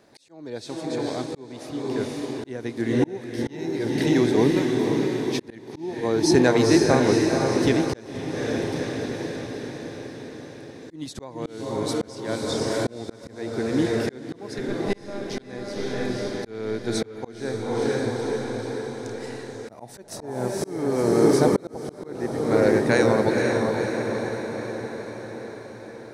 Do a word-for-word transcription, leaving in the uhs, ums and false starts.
Mais la science-fiction un peu horrifique et avec de l'humour, qui est Cryozone, chez Delcourt, scénarisé par Thierry Calvi. Une histoire euh, spatiale sur fond d'intérêt économique. Comment s'est faite la genèse de, de ce projet? En fait, c'est un peu, euh, c'est un peu n'importe quoi le début de ma carrière dans la bande.